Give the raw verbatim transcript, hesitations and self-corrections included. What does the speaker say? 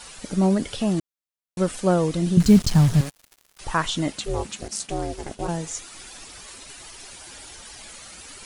But the moment came, overflowed, and he did tell her, passionate, tumultuous story that it was.